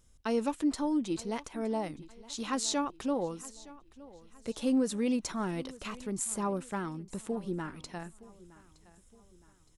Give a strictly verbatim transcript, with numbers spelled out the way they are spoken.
I have often told you to let her alone. She has sharp claws. The king was really tired of Catherine's sour frown before he married her.